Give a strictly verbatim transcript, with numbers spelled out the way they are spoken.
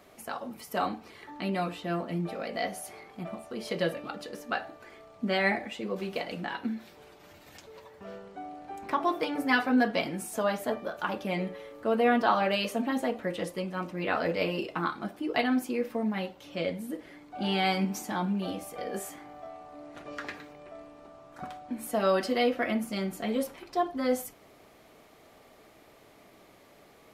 myself. So I know she'll enjoy this, and hopefully she doesn't watch this, but there she will be getting that. Couple things now from the bins. So I said that I can go there on Dollar Day. Sometimes I purchase things on three dollar Day. Um, a few items here for my kids and some nieces. So today, for instance, I just picked up this